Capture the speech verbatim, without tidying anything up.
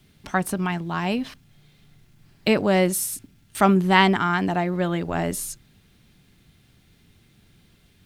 parts of my life. It was from then on that I really was